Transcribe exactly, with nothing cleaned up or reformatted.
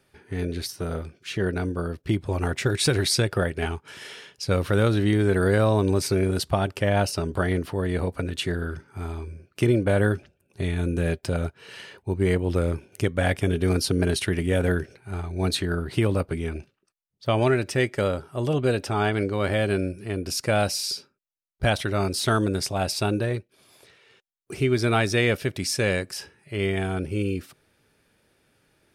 and just the sheer number of people in our church that are sick right now. So for those of you that are ill and listening to this podcast, I'm praying for you, hoping that you're um, getting better and that uh, we'll be able to get back into doing some ministry together uh, once you're healed up again. So I wanted to take a, a little bit of time and go ahead and, and discuss Pastor Don's sermon this last Sunday. He was in Isaiah fifty-six, and he